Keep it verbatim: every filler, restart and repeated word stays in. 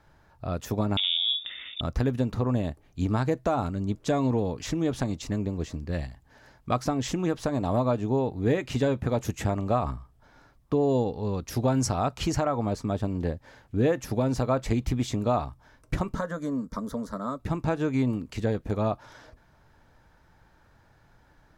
어, 주관한 어, 텔레비전 토론에 임하겠다는 입장으로 실무협상이 진행된 것인데 막상 실무협상에 나와가지고 왜 기자협회가 주최하는가? 또 어, 주관사, 키사라고 말씀하셨는데 왜 주관사가 제이티비씨인가? 편파적인 방송사나 편파적인 기자협회가